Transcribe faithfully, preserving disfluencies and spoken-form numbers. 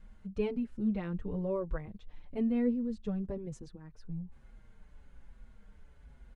Dandy flew down to a lower branch, and there he was joined by Missus Waxwing.